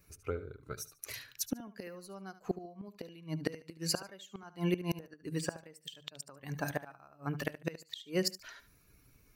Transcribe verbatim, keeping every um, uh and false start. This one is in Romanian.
spre vest. Spuneam că e o zonă cu multe linii de divizare și una din liniile de divizare este și această orientare între vest și est.